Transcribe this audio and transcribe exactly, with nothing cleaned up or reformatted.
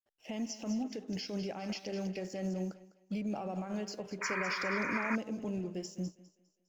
Fans vermuteten schon die Einstellung der Sendung, blieben aber mangels offizieller Stellungnahme im Ungewissen.